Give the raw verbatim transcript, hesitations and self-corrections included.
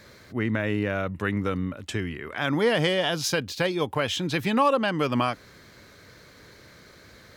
we may uh, bring them to you. And we are here, as I said, to take your questions. If you're not a member of the Mark